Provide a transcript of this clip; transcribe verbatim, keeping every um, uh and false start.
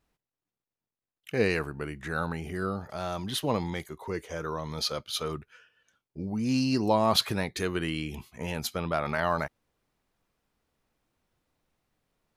Hey everybody, Jeremy here. Um, just want to make a quick header on this episode. We lost connectivity and spent about an hour and a